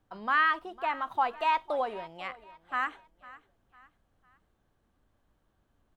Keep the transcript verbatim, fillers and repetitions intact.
มากที่แกมาคอยแก้ตัวอยู่อย่างเงี้ยฮะ